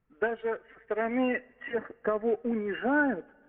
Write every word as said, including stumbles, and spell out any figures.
даже со стороны тех, кого унижают,